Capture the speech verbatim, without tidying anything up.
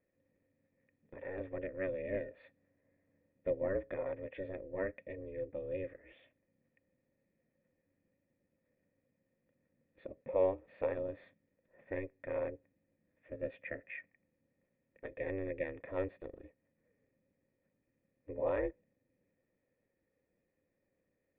as what it really is, the Word of God which is at work in you believers. So Paul, Silas, thank God for this church, again and again, constantly. Why?